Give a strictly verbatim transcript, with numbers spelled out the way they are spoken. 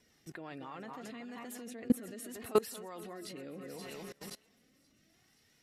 going on at the time that this was written. So this is post-World War Two.